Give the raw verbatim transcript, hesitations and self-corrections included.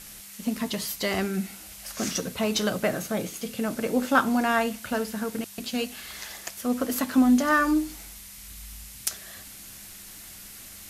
I think I just um, scrunched up the page a little bit, that's why it's sticking up, but it will flatten when I close the Hobonichi. So we'll put the second one down.